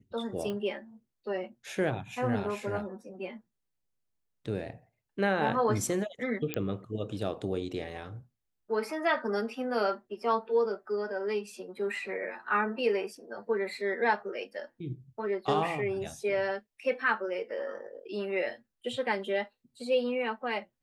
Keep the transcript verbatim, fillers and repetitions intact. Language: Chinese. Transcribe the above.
都很经典。对，是啊，还有很是啊，多歌都是啊，很经典。对。然后我那你现在嗯，听什么歌比较多一点呀？我现在可能听的比较多的歌的类型就是 R and B 类型的，或者是 rap 类的，嗯，或者就哦，是一了解。些 K-pop 类的音乐，就是感觉这些音乐会